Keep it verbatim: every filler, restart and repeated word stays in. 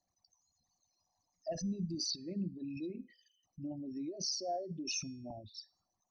Ad ten-id-isbin belli n umedya Saɛid U Cemɛus.